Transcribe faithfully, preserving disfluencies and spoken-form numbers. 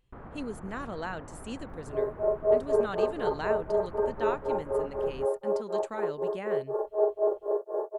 He was not allowed to see the prisoner, and was not even allowed to look at the documents in the case until the trial began.